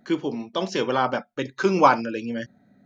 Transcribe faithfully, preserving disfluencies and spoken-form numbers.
คือผมต้องเสียเวลาแบบเป็นครึ่งวันอะไรอย่างงี้ไหม